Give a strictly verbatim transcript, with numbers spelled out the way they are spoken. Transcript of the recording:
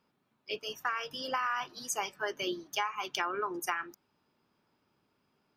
你哋快啲啦!姨仔佢哋而家喺九龍站